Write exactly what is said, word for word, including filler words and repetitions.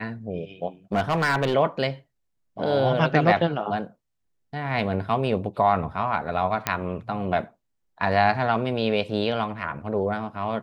นะโหเอเหมือนเข้ามาเป็นรถเลยเอออ๋อมาเป็นแล้วก็แบบรถด้วยเหรอเหมือนใช่เหมือนเขามีอุปกรณ์ของเขาอ่ะแต่เราก็ทำต้องแบบอาจจะถ้าเราไม่มีเวทีก็ลองถามเขาดูนะว่าเขา